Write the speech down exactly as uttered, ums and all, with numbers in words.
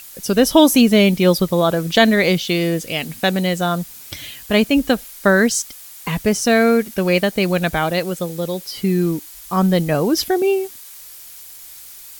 So this whole season deals with a lot of gender issues and feminism. But I think the first episode, the way that they went about it was a little too on the nose for me.